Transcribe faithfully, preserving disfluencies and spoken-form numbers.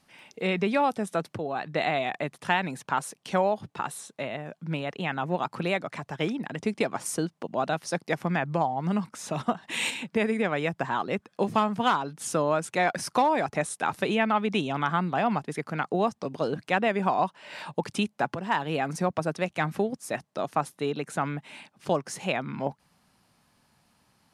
Det jag har testat på, det är ett träningspass, kårpass med en av våra kollegor, Katarina. Det tyckte jag var superbra. Där försökte jag få med barnen också. Det tyckte jag var jättehärligt. Och framförallt så ska jag, ska jag testa. För en av idéerna handlar ju om att vi ska kunna återbruka det vi har. Och titta på det här igen. Så jag hoppas att veckan fortsätter fast i liksom folks hem och